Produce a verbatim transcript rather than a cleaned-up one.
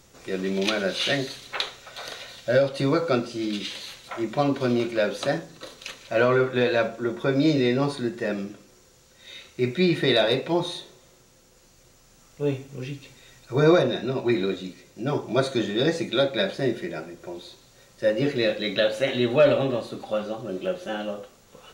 Il y a des moments là-dedans. Alors tu vois, quand il, il prend le premier clavecin, alors le, le, la, le premier il énonce le thème. Et puis il fait la réponse. Oui, logique. Oui, ouais, non, non, oui, logique. Non, moi ce que je dirais, c'est que là, le clavecin il fait la réponse. C'est-à-dire que les, les clavecins, les voix elles rentrent en se croisant d'un clavecin à l'autre.